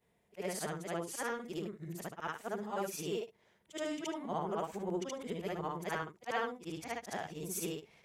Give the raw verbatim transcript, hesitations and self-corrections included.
嘅純粹三點五十八分開始，追蹤網絡服務中斷嘅網站 Down Detector 顯示